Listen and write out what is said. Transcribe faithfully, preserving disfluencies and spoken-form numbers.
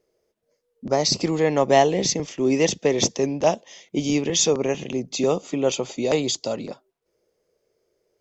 Va escriure novel·les influïdes per Stendhal i llibres sobre religió, filosofia i història.